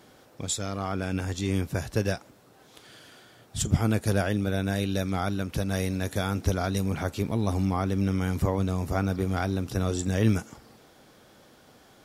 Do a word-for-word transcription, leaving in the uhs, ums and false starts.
وسار على نهجهم فاهتدى. سبحانك لا علم لنا إلا ما علمتنا إنك أنت العليم الحكيم. اللهم علمنا ما ينفعنا وانفعنا بما علمتنا وزدنا علما.